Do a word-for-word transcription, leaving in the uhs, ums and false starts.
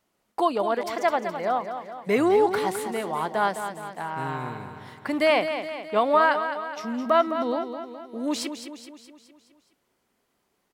영화를 찾아봤는데요. 매우 가슴에 와닿았습니다. 음. 근데 영화 중반부 오십